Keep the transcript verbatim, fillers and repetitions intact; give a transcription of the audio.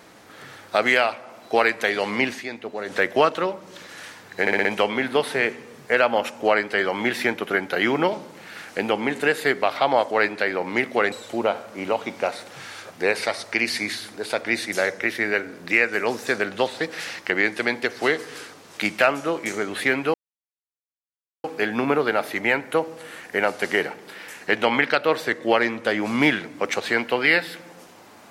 había cuarenta y dos mil ciento cuarenta y cuatro, en, en dos mil doce éramos cuarenta y dos mil ciento treinta y uno, en dos mil trece bajamos a cuarenta y dos mil cuarenta, puras y lógicas de esas crisis, de esa crisis, la crisis del diez, del once, del doce, que evidentemente fue quitando y reduciendo el número de nacimientos en Antequera. En dos mil catorce, cuarenta y un mil ochocientos diez,